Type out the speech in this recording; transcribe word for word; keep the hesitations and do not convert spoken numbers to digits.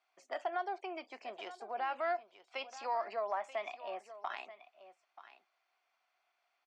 That's another thing that you can do. So whatever fits your, your lesson is fine.